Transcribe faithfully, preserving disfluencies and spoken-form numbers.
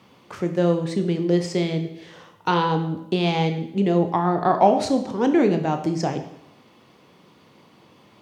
for those who may listen um, and, you know, are, are also pondering about these ideas.